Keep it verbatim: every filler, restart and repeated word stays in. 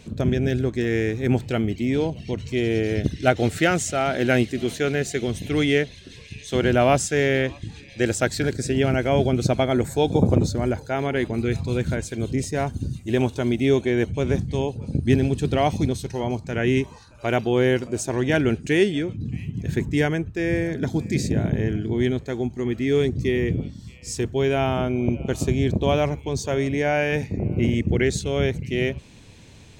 También es lo que hemos transmitido, porque la confianza en las instituciones se construye sobre la base de las acciones que se llevan a cabo cuando se apagan los focos, cuando se van las cámaras y cuando esto deja de ser noticia. Y le hemos transmitido que después de esto viene mucho trabajo y nosotros vamos a estar ahí para poder desarrollarlo. Entre ellos, efectivamente, la justicia. El gobierno está comprometido en que se puedan perseguir todas las responsabilidades y por eso es que